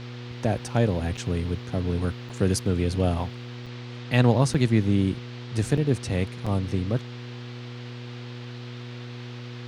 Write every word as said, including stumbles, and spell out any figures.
that title actually would probably work for this movie as well. And we'll also give you the definitive take on the much